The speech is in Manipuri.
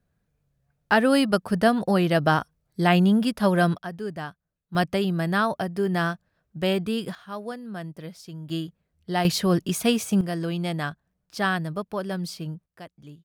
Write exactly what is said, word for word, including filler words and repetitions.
ꯑꯔꯣꯏꯕ ꯈꯨꯗꯝ ꯑꯣꯏꯔꯕ ꯂꯥꯏꯅꯤꯡꯒꯤ ꯊꯧꯔꯝ ꯑꯗꯨꯗ ꯃꯇꯩ ꯃꯅꯥꯎ ꯑꯗꯨꯅ ꯚꯦꯗꯤꯛ ꯍꯋꯟ ꯃꯟꯇ꯭ꯔꯁꯤꯡꯒꯤ ꯂꯥꯏꯁꯣꯜ ꯏꯁꯩꯁꯤꯡꯒ ꯂꯣꯏꯅꯅ ꯆꯥꯅꯕ ꯄꯣꯠꯂꯝꯁꯤꯡ ꯀꯠꯂꯤ꯫